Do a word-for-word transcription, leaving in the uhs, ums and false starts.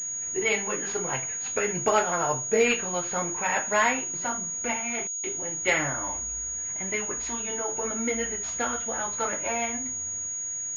They didn't witness them like spreading butter on a bagel or some crap, right? Some bad shit went down. And they would, so you know from the minute it starts, well, it's gonna end.